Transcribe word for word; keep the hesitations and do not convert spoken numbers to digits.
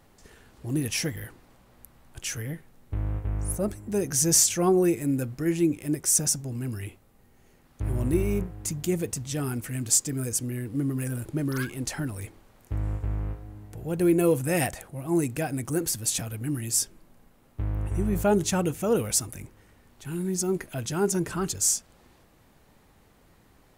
We'll need a trigger. A trigger? Something that exists strongly in the bridging inaccessible memory. And we'll need to give it to John for him to stimulate some memory, memory internally. But what do we know of that? We're only gotten a glimpse of his childhood memories. Maybe we found a childhood photo or something. John is un uh, John's unconscious.